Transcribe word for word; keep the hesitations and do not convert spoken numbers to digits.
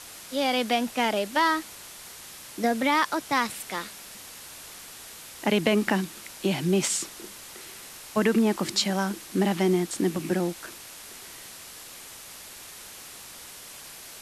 Je rybenka ryba? Dobrá otázka. Rybenka je hmyz. Podobně jako včela, mravenec nebo brouk.